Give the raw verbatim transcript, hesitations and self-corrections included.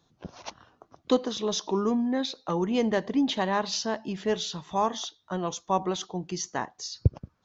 Totes les columnes haurien de trinxerar-se i fer-se forts en els pobles conquistats.